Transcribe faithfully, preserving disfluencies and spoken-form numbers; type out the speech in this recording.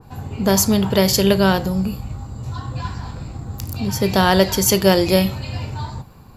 दस minute pressure लगा दूँगी जिससे दाल अच्छे से गल जाए।